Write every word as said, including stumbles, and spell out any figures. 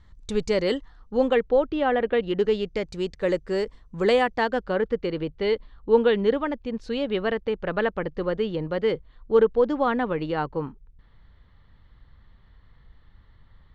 ட்விட்டரில் உங்கள் போட்டியாளர்கள் இடுகையிட்ட ட்வீட்களுக்கு விளையாட்டாக கருத்து தெரிவித்து உங்கள் நிறுவனத்தின் சுயவிவரத்தை பிரபலப்படுத்துவது என்பது ஒரு பொதுவான வழியாகும்.